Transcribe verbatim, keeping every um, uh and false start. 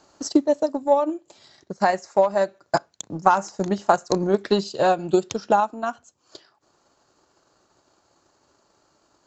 Ist viel besser geworden. Das heißt, vorher, äh, war's für mich fast unmöglich, ähm, durchzuschlafen nachts.